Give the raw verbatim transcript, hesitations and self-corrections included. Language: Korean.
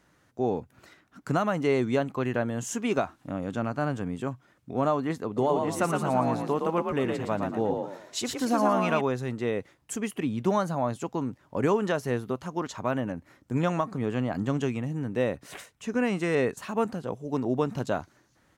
고 그나마 이제 위안거리라면 수비가 여전하다는 점이죠. 원아웃 일, 노아웃 일, 삼루 상황에서도 더블 플레이를 잡아내고 시프트 상황이라고 해서 이제 수비수들이 이동한 상황에서 조금 어려운 자세에서도 타구를 잡아내는 능력만큼 여전히 안정적이긴 했는데 최근에 이제 사 번 타자 혹은 오 번 타자